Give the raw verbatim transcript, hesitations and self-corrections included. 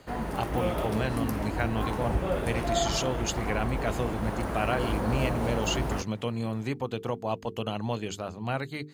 απολυπωμένων μηχανοδηγών περί της εισόδου στη γραμμή καθόδου με την παράλληλη μη ενημέρωσή τους με τον ιονδήποτε τρόπο από τον αρμόδιο σταθμάρχη